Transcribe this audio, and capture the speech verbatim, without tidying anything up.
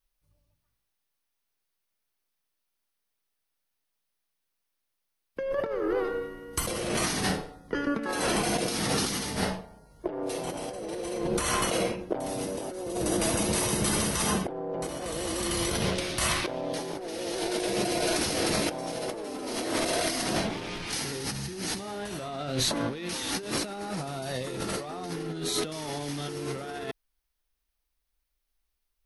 Wish that I from the storm and rain.